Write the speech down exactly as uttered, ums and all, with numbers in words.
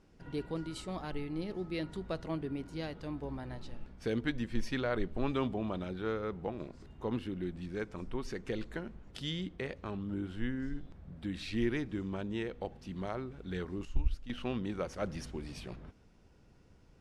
Des conditions à réunir ou bien tout patron de médias est un bon manager? C'est un peu difficile à répondre. Un bon manager, bon, comme je le disais tantôt, c'est quelqu'un qui est en mesure de gérer de manière optimale les ressources qui sont mises à sa disposition.